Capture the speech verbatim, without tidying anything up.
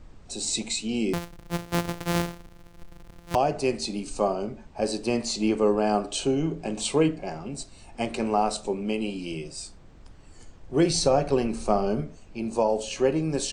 to six years. High density foam has a density of around two and three pounds and can last for many years. Recycling foam involves shredding the